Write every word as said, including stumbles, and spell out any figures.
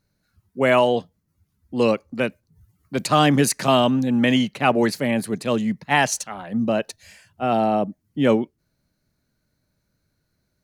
Well, look, that the time has come, and many Cowboys fans would tell you past time, but, uh, you know,